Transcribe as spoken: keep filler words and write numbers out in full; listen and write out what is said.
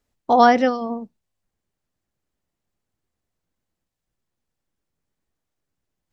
और अ,